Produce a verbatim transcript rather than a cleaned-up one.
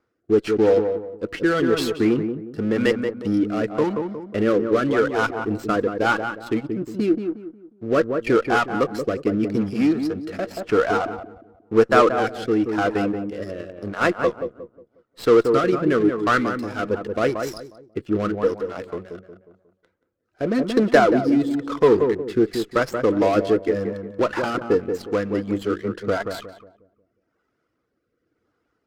which will appear on your screen to mimic the iPhone, and it'll run your app inside of that. So you can see what your app looks like, and you can use and test your app without actually having uh, an iPhone. So it's not even a requirement to have a device if you want to build an iPhone app. I mentioned that we use code to express the logic and what happens when the user interacts